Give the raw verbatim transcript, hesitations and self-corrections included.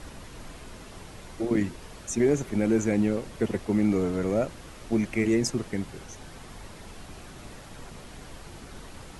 Uy, si vienes a finales de año, te recomiendo de verdad Pulquería Insurgentes.